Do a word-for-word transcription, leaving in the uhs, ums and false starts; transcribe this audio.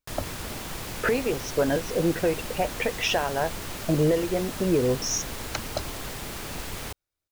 Previous winners include Patrick Schaller and Lillian Eells.